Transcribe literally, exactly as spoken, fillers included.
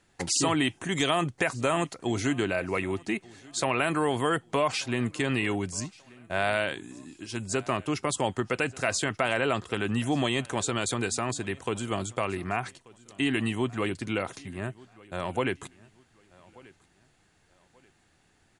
qui sont les plus grandes perdantes au jeu de la loyauté sont Land Rover, Porsche, Lincoln et Audi. Euh, je le disais tantôt, je pense qu'on peut peut-être tracer un parallèle entre le niveau moyen de consommation d'essence et des produits vendus par les marques et le niveau de loyauté de leurs clients. Euh, on voit le prix